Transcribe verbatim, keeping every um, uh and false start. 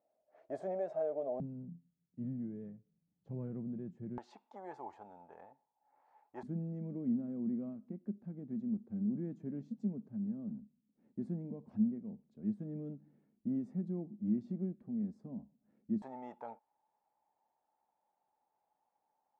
예수님의 사역은 온 인류의 저와 여러분들의 죄를 씻기 위해서 오셨는데 예수님으로 인하여 우리가 깨끗하게 되지 못하면, 우리의 죄를 씻지 못하면 예수님과 관계가 없죠. 예수님은 이 세족 예식을 통해서 예수님이 이 땅